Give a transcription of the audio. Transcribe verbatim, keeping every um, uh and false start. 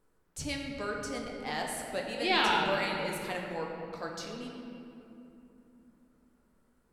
Tim Burton-esque, but even yeah. Tim Burton is kind of more cartoony.